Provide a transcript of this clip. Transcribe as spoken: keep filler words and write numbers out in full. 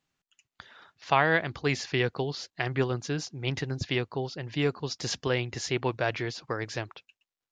Fire and police vehicles, ambulances, maintenance vehicles and vehicles displaying disabled badges were exempt.